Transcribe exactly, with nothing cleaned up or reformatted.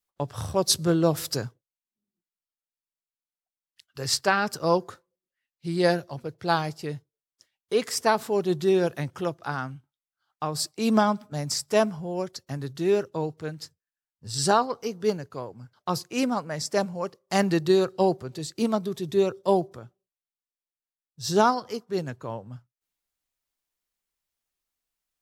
op Gods belofte. Er staat ook hier op het plaatje: ik sta voor de deur en klop aan. Als iemand mijn stem hoort en de deur opent, zal ik binnenkomen. Als iemand mijn stem hoort en de deur opent, dus iemand doet de deur open, zal ik binnenkomen.